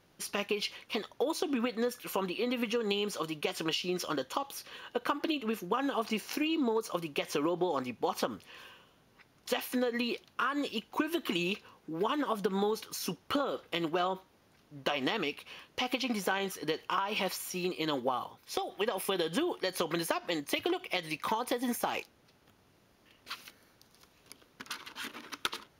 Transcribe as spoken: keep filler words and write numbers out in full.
This package can also be witnessed from the individual names of the Getter machines on the tops, accompanied with one of the three modes of the Getter Robo on the bottom. Definitely, unequivocally, one of the most superb and, well, dynamic packaging designs that I have seen in a while. So, without further ado, let's open this up and take a look at the contents inside.